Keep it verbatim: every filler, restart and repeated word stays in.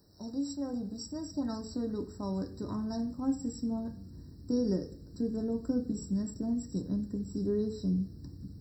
Additionally, business can also look forward to online courses more tailored to the local business landscape and consideration.